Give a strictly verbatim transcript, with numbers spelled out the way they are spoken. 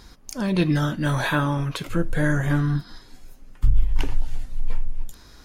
I did not know how to prepare him.